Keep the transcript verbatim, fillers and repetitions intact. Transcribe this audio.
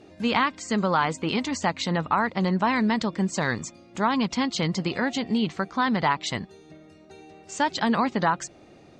The act symbolized the intersection of art and environmental concerns, drawing attention to the urgent need for climate action. Such unorthodox